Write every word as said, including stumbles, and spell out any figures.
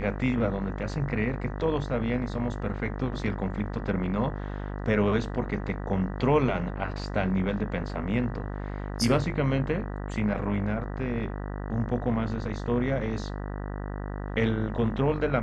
negativa, donde te hacen creer que todo está bien y somos perfectos y el conflicto terminó, pero es porque te controlan hasta el nivel de pensamiento. Y sí. básicamente, sin arruinarte un poco más de esa historia, es el control de la